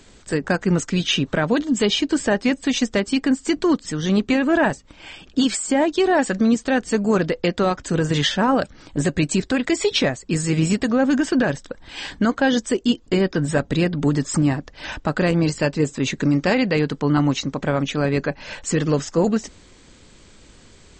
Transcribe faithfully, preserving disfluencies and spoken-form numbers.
как и москвичи, проводят защиту соответствующей статьи Конституции уже не первый раз. И всякий раз администрация города эту акцию разрешала, запретив только сейчас из-за визита главы государства. Но, кажется, и этот запрет будет снят. По крайней мере, соответствующий комментарий дает уполномоченный по правам человека Свердловской области